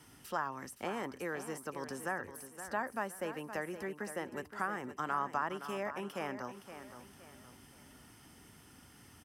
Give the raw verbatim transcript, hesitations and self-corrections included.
flowers, and irresistible desserts. Start by saving thirty-three percent with Prime on all body care and candle.